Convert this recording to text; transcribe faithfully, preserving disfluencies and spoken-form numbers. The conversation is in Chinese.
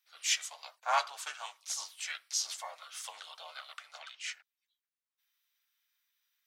的曲风了，大家都非常自觉自发的风流到两个频道里去。